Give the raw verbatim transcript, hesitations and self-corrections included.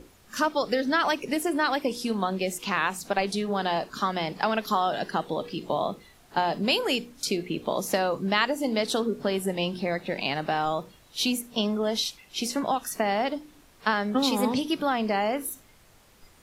couple, there's not like, this is not like a humongous cast, but I do want to comment, I want to call out a couple of people, uh, mainly two people. So Madison Mitchell, who plays the main character, Annabelle, she's English, she's from Oxford, um, she's in Peaky Blinders.